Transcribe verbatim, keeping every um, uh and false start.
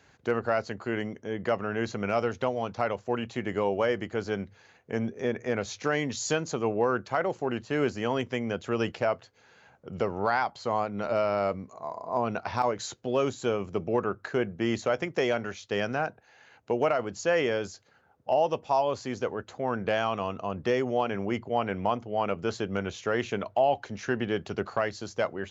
Democrats, including uh, Governor Newsom and others, don't want Title forty-two to go away because in, in, in, in a strange sense of the word, Title forty-two is the only thing that's really kept the wraps on um, on how explosive the border could be. So I think they understand that. But what I would say is all the policies that were torn down on, on day one and week one and month one of this administration all contributed to the crisis that we're